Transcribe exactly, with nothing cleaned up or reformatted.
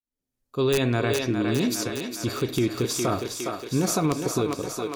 Коли я нарешті вмився і хотів йти в сад, мене саме покликали.